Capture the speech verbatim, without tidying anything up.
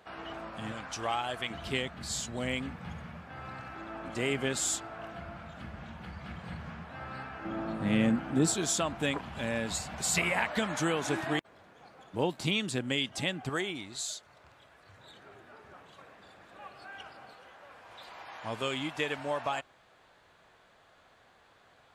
And drive and kick, swing. Davis. And this is something as Siakam drills a three. Both teams have made ten threes. Although you did it more by